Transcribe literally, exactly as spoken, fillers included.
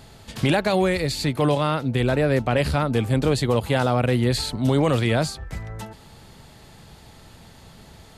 Milà Cahue es psicóloga del área de pareja del Centro de Psicología Álava Reyes. Muy buenos días.